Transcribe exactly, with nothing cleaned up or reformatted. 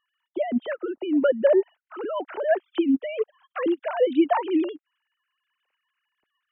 त्यांच्या कृतींबद्दल खरोखरच चिंतेत आणि काळजीत आहे मी.